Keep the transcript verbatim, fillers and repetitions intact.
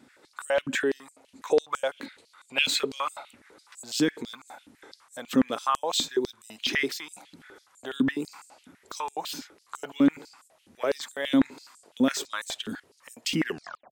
Crabtree, Colbeck, Neseba, Zickman, and from the House it would be Chafee, Derby, Koth, Goodwin, Weisgram, Lesmeister, and Tiedemann.